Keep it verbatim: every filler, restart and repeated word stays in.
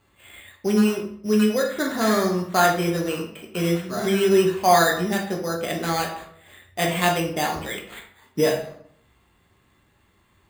When you when you work from home five days a week, it is right. really hard. You have to work at not at having boundaries. Yeah.